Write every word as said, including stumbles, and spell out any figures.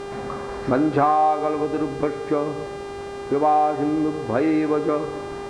वंशाकल्पतरुभ्यश्च कृपासिन्धुभ्यैव च